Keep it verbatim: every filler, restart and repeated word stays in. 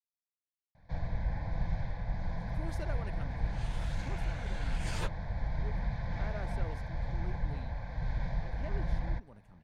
Of course they don't want to come here. Of course they don't want to come here. We've made ourselves completely... Like, how would you want to come here?